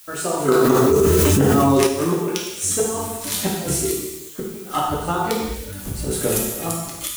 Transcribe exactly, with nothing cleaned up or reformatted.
ourselves or knowledge self-efficacy. Up the topic. So let's go up.